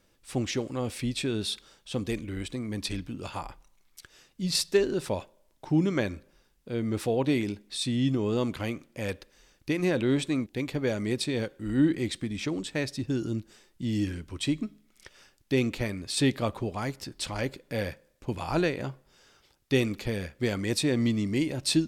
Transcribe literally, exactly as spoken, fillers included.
funktioner og features, som den løsning, man tilbyder, har. I stedet for kunne man øh, med fordel sige noget omkring, at den her løsning, den kan være med til at øge ekspeditionshastigheden i butikken. Den kan sikre korrekt træk af på varelager. Den kan være med til at minimere tid